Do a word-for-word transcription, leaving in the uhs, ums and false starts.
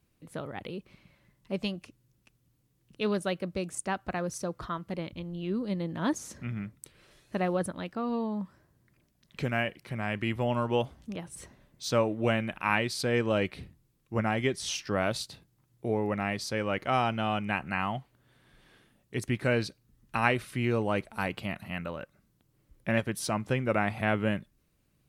feel ready. I think it was like a big step, but I was so confident in you and in us mm-hmm. that I wasn't like, oh. Can I, can I be vulnerable? Yes. So when I say like, when I get stressed or when I say like, oh, no, not now, it's because I feel like I can't handle it. And if it's something that I haven't